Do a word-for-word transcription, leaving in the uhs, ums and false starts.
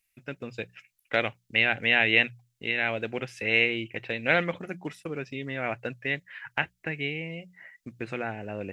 entonces, claro, me iba, me iba bien. Era de puro seis, ¿cachai? No era el mejor del curso, pero sí me iba bastante bien. Hasta que empezó la, la adolescencia.